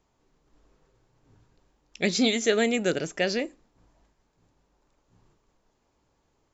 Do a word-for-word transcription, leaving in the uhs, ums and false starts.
очень веселый анекдот расскажи